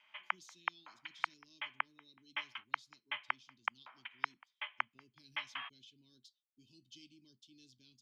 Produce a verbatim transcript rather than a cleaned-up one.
Chris Sale, as much as I love Eduardo Rodriguez, the rest of that rotation does not look great. The bullpen has some question marks. We hope J D Martinez bounce,